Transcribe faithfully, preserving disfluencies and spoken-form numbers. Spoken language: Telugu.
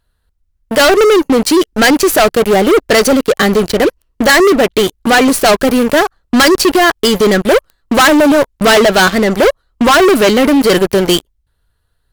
గవర్నమెంట్ నుంచి మంచి సౌకర్యాలు ప్రజలకి అందించడం, దాన్ని బట్టి వాళ్ళు సౌకర్యంగా మంచిగా ఈ దినంలో వాళ్ళలో వాళ్ళ వాహనంలో వాళ్ళు వెళ్ళడం జరుగుతుంది.